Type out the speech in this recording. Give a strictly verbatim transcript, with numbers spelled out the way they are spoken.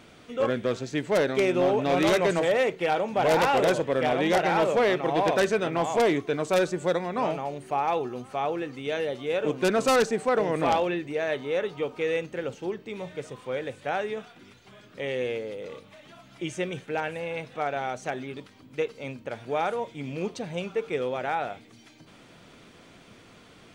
Pero entonces sí fueron. Quedó, no, no, no diga no, que no sé, quedaron varados. Bueno, por eso, pero no diga varados, que no fue, no, porque usted está diciendo no, no fue y usted no sabe si fueron o no. No, no, un foul, un foul el día de ayer. Usted un, no sabe si fueron o no. Un foul el día de ayer, yo quedé entre los últimos que se fue del estadio. Eh, hice mis planes para salir de, en Trasguaro y mucha gente quedó varada.